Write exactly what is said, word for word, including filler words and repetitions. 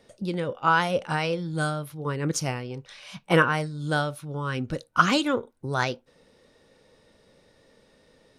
You know, I I love wine. I'm Italian, and I love wine, but I don't like